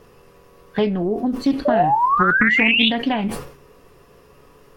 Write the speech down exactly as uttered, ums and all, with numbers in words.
Renault und Citroën boten schon in der kleinsten